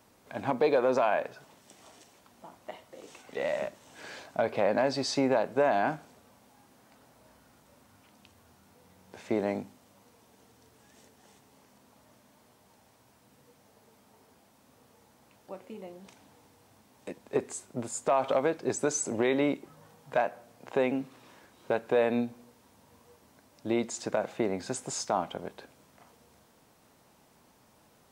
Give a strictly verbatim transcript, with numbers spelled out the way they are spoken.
And how big are those eyes? About that big. Yeah. Okay, and as you see that there, the feeling What feeling? It, it's the start of it. Is this really that thing that then leads to that feeling? Is this the start of it?